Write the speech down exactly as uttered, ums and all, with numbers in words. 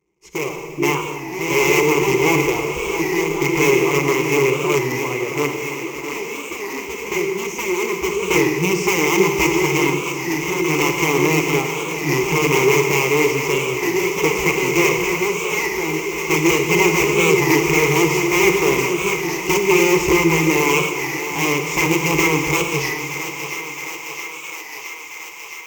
Still, now, I want to run that because I want to hear it over while I get home. He's saying I'm a bitch for him. He's saying I'm a bitch for him. And I tell him off now. You tell him my workout is and say, let's fucking go. But yeah, he doesn't have to go to his head. I'll stand for him. Get my ass on right now. Uh, so we go down and practice.